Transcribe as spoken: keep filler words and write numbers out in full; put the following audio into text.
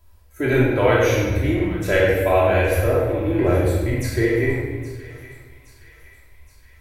Für den deutschen Teamzeitfahrmeister im Inline-Speedskating